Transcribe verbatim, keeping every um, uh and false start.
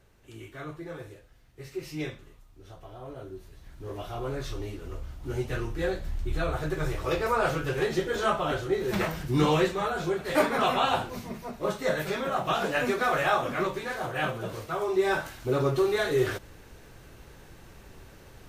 Y Carlos Pina me decía, es que siempre nos apagaban las luces, nos bajaban el sonido, ¿no? Nos interrumpían, y claro, la gente me decía, joder, qué mala suerte tenéis, siempre se nos apaga el sonido. Y decía, no es mala suerte, es que me lo apagan. Hostia, es que me lo apagan, ya el tío cabreado, el Carlos Pina cabreado, me lo contaba un día, me lo contó un día y dije,